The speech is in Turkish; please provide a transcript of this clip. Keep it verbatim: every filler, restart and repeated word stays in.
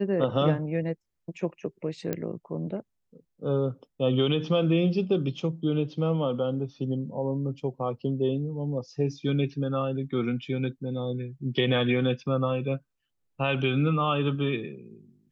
de Aha. yani yönetmen çok çok başarılı o konuda. Evet. Ya yönetmen deyince de birçok yönetmen var. Ben de film alanına çok hakim değilim ama ses yönetmeni ayrı, görüntü yönetmeni ayrı, genel yönetmen ayrı. Her birinin ayrı bir